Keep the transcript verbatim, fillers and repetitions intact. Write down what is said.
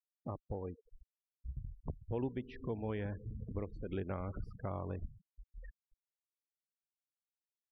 a pojď. Holubičko moje v rozsedlinách skály.